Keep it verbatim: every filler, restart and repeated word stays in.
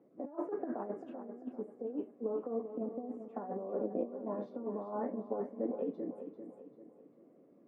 It also provides tribes to state, local, campus, tribal, and national law enforcement agencies.